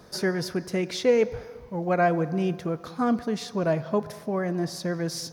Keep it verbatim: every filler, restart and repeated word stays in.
service would take shape, or what I would need to accomplish what I hoped for in this service,